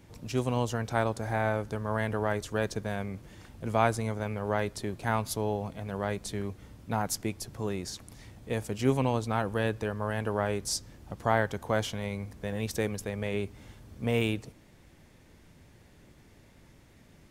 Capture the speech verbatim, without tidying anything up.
Juveniles are entitled to have their Miranda rights read to them, advising of them the right to counsel and the right to not speak to police. If a juvenile has not read their Miranda rights uh, prior to questioning, then any statements they made, made